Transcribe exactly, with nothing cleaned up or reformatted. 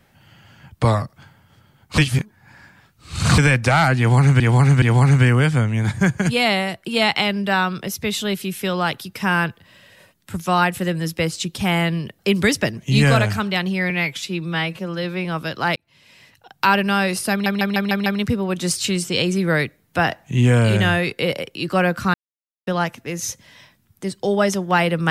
But if their dad, you want to be, you want to be, you want to be with them, you know. Yeah, yeah, and um, especially if you feel like you can't provide for them as best you can in Brisbane, you yeah. got to come down here and actually make a living of it. Like, I don't know, so many, many, many, many, many people would just choose the easy route, but yeah. you know, it, you got to kind of feel like there's there's always a way to make